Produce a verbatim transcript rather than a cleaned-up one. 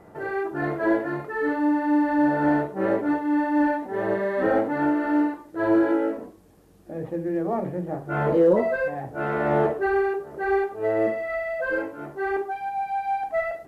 Se tuli varsissa. Joo. Ja.